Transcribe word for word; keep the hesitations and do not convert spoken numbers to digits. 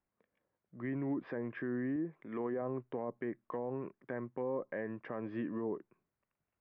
Greenwood Sanctuary Loyang Tua Pek Kong Temple and Transit Road